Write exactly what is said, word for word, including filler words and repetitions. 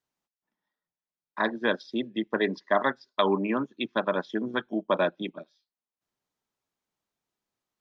Ha exercit diferents càrrecs a unions i federacions de cooperatives.